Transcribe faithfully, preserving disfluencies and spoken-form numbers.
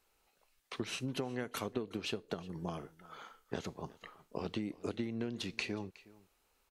불순종에 가둬두셨다는 말, 여러분 어디 어디 있는지 기억